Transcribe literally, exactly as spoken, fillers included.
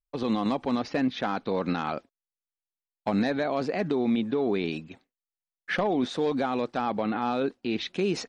azon a napon a Szent Sátornál. A neve az edómi Doeg. Saul szolgálatában áll, és kész